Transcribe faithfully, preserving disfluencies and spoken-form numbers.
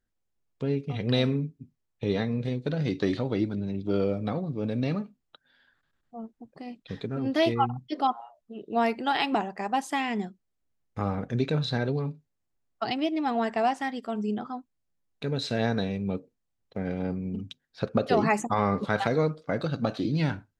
với cái hạt Ok. nêm thì ăn theo cái đó thì tùy khẩu vị mình, vừa nấu mình vừa nêm nếm á, Ờ, ok. thì cái đó Ừ, ok. thế còn thế còn ngoài cái nỗi anh bảo là cá bát xa nhỉ? À, em biết cá bá xa đúng không? Ờ, em biết nhưng mà ngoài cá bát xa thì còn gì nữa không? Cá bá xa này, mực và um, thịt ba Kiểu chỉ, hải sản. à, phải phải có phải có thịt ba chỉ nha.